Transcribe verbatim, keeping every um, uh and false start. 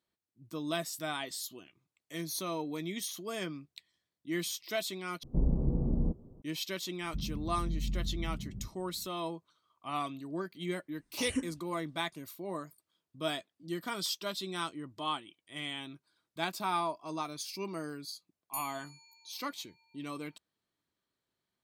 the less that I swim. And so when you swim, you're stretching out, you're stretching out your lungs, you're stretching out your torso. Um, your work, your your kick is going back and forth, but you're kind of stretching out your body, and that's how a lot of swimmers are structured. You know, they're